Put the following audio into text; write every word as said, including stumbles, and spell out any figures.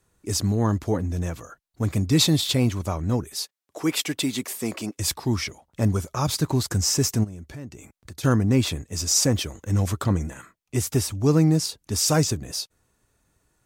is more important than ever. When conditions change without notice, quick strategic thinking is crucial. And with obstacles consistently impending, determination is essential in overcoming them. It's this willingness, decisiveness,